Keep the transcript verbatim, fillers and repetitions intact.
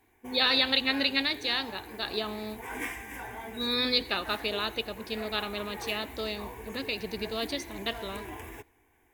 Ya yang ringan-ringan aja, nggak nggak yang hmm, ya kalau cafe latte, cappuccino, caramel macchiato yang udah kayak gitu-gitu aja standar lah.